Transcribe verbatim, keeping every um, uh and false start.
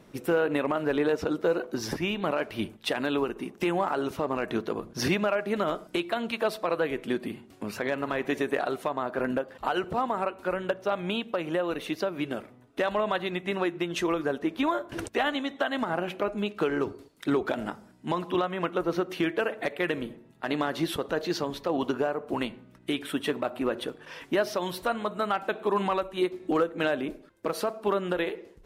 इथं निर्माण झालेलं असेल तर झी मराठी चॅनलवरती, तेव्हा अल्फा मराठी होतं बघ. झी मराठीनं एकांकिका स्पर्धा घेतली होती, सगळ्यांना माहितीच आहे ते अल्फा महाकरंडक. अल्फा महाकरंडकचा मी पहिल्या वर्षीचा विनर, त्यामुळे माझी नितीन वैद्यांशी ओळख झाली किंवा त्या निमित्ताने महाराष्ट्रात मी कळलो लोकांना. मग तुला मी म्हटलं तसं थिएटर अकॅडमी आणि माझी स्वतःची संस्था उद्गार पुणे, एक सूचक बाकी वाचक, या संस्थांमधनं नाटक करून मला ती एक ओळख मिळाली. प्रसाद पुरंदरे